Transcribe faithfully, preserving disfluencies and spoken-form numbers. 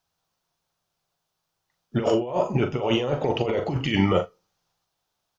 Le roi ne peut rien contre la coutume.